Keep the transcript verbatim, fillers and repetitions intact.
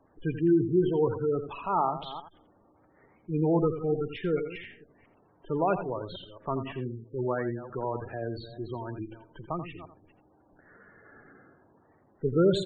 to do his or her part in order for the church to likewise function the way God has designed it to function. The verse